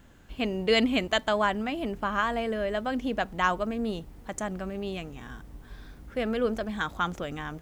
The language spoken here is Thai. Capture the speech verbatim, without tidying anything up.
เห็นเดือนเห็นแต่ตะวันไม่เห็นฟ้าอะไรเลยแล้วบางทีแบบดาวก็ไม่มีพระจันทร์ก็ไม่มีอย่างเงี้ยคือยังไม่รู้จะไปหาความสวยงาม